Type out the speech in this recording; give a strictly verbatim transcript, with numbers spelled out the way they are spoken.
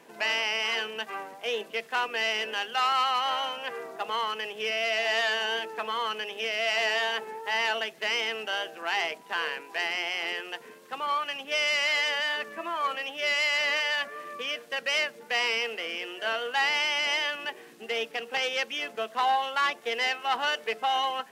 band, ain't you coming along? Come on in here, come on in here, Alexander's Ragtime Band. Come on in here, come on in here, it's the best band in the land. They can play a bugle call like you never heard before.